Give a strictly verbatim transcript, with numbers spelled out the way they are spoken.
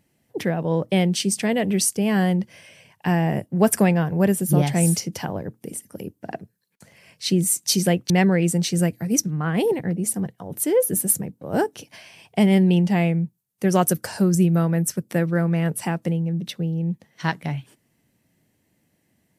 trouble, and she's trying to understand uh, what's going on. What is this all yes. trying to tell her, basically? But she's she's like memories, and she's like, are these mine? Or are these someone else's? Is this my book? And in the meantime, there's lots of cozy moments with the romance happening in between. Hot guy.